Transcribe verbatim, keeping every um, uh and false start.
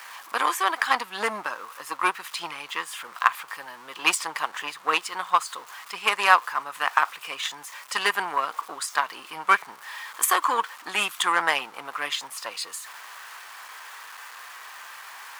but also in a kind of limbo as a group of teenagers from African and Middle Eastern countries wait in a hostel to hear the outcome of their applications to live and work or study in Britain, the so-called leave to remain immigration status.